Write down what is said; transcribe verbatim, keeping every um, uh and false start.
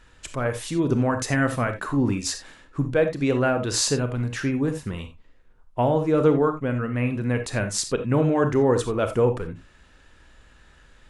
by a few of the more terrified coolies, who begged to be allowed to sit up in the tree with me. All the other workmen remained in their tents, but no more doors were left open.